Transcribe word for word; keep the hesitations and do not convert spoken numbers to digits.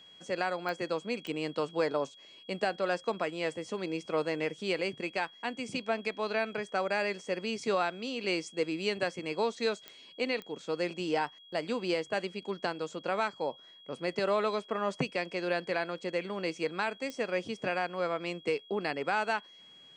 cancelaron más de dos mil quinientos vuelos. En tanto, las compañías de suministro de energía eléctrica anticipan que podrán restaurar el servicio a miles de viviendas y negocios en el curso del día. La lluvia está dificultando su trabajo. Los meteorólogos pronostican que durante la noche del lunes y el martes se registrará nuevamente una nevada